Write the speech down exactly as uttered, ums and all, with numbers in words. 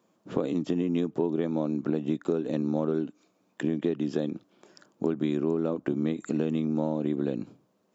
For instance, a new program on pedagogical and model curricular design will be rolled out to make learning more relevant.